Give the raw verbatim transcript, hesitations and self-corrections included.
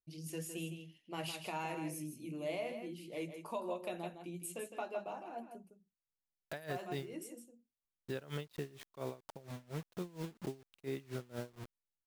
ingredientes assim, mais caros e, e leves, aí tu coloca na pizza e paga barato. É, Faz tem, isso? geralmente eles colocam muito o queijo, né?